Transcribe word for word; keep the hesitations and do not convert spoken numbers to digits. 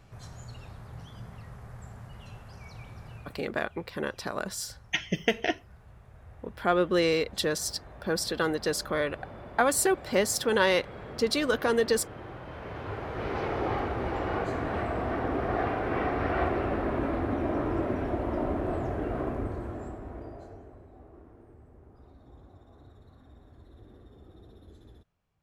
Talking about and cannot tell us. We'll probably just post it on the Discord. I was so pissed when I... Did you look on the Discord?